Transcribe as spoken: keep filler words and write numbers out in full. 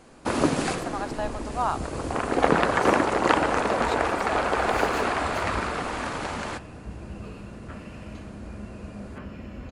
神様がしたいことは